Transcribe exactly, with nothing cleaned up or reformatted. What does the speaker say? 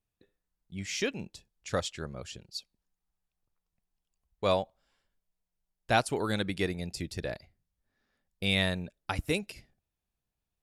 you shouldn't trust your emotions? Well, that's what we're going to be getting into today. And I think